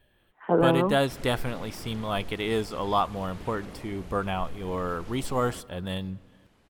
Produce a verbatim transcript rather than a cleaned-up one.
Hello? But it does definitely seem like it is a lot more important to burn out your resource and then